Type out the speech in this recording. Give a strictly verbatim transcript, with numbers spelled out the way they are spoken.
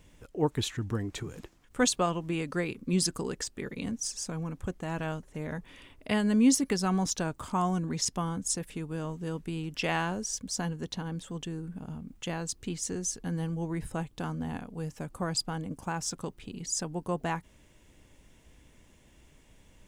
the orchestra bring to it? First of all, it'll be a great musical experience, so I want to put that out there. And the music is almost a call and response, if you will. There'll be jazz. Sign of the Times will do um, jazz pieces, and then we'll reflect on that with a corresponding classical piece. So we'll go back